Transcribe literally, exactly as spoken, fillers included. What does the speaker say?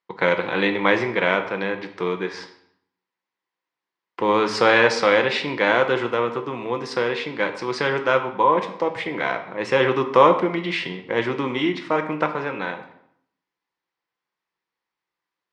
Pô, cara, a Lene mais ingrata, né, de todas. Pô, só, é, só era xingado, ajudava todo mundo e só era xingado. Se você ajudava o bot, o top xingava. Aí você ajuda o top, o mid xinga. Ajuda o mid, fala que não tá fazendo nada.